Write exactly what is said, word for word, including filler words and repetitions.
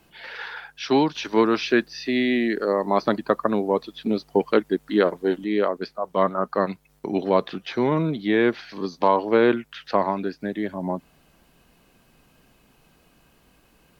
շուրջ, որոշեցի մասնագիտական ուղղվածությունը փոխել դեպի ավելի արվեստաբանական ուղղվածություն եւ զբաղվել ցուցահանդեսների համար